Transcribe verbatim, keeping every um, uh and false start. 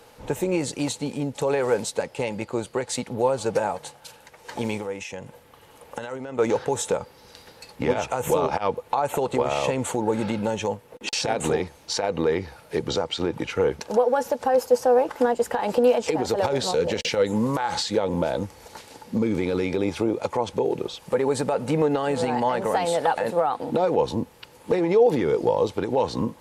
The thing is, is the intolerance that came because Brexit was about immigration. And I remember your poster, yeah, which I thought, well, how, I thought it well, was shameful what you did, Nigel. Sadly, shameful. sadly, it was absolutely true. What was the poster, sorry? Can I just cut in? Can you educate us a little bit more? It was a poster just showing mass young men moving illegally through across borders. But it was about demonising right, migrants. And saying that that was and wrong. No, it wasn't. I mean, in your view it was, but it wasn't.